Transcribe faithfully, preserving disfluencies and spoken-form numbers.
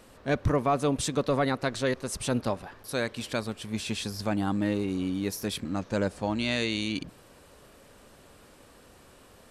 prowadzą przygotowania także te sprzętowe. Co jakiś czas oczywiście się zwaniamy i jesteśmy na telefonie i